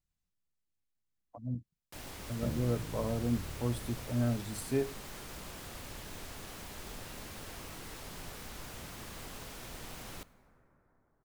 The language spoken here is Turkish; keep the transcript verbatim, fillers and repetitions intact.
Evet, evet, baharın pozitif enerjisi.